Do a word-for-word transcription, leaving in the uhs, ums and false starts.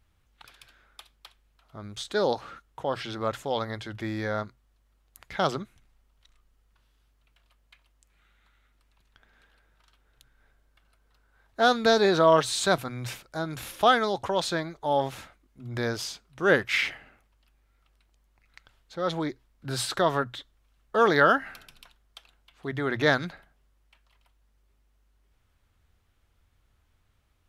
I'm still cautious about falling into the uh, chasm. And that is our seventh and final crossing of this bridge. So as we discovered earlier, if we do it again,